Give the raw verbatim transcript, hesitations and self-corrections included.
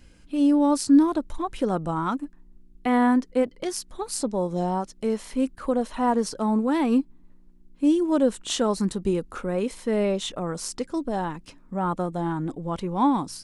He was not a popular bug, and it is possible that if he could have had his own way, he would have chosen to be a crayfish or a stickleback rather than what he was.